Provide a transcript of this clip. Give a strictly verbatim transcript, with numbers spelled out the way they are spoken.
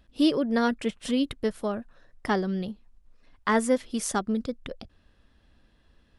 He would not retreat before calumny, as if he submitted to it.